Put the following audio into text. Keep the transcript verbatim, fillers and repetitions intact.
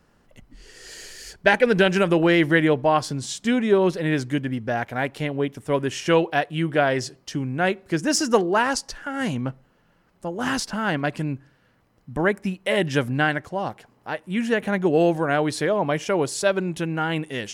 Back in the Dungeon of the Wave Radio Boston studios, and it is good to be back, and I can't wait to throw this show at you guys tonight, because this is the last time, the last time I can break the edge of nine o'clock. I, usually I kind of go over, and I always say, oh, my show is seven to nine-ish.